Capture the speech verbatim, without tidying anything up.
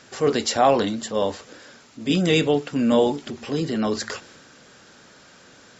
for the challenge of being able to know to play the notes